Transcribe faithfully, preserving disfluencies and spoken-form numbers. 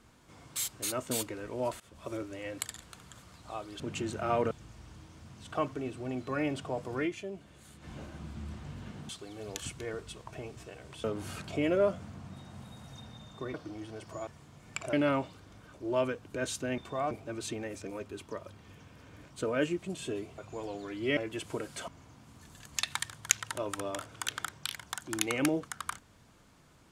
and nothing will get it off other than obvious, which is out of this company is Winning Brands Corporation. Mostly mineral spirits or paint thinners of Canada. Great, I've been using this product. I know, love it, best thing product. Never seen anything like this product. So as you can see, like well over a year, I just put a ton of uh, enamel